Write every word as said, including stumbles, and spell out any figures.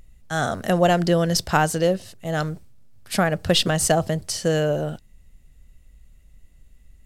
Um, and what I'm doing is positive, and I'm trying to push myself into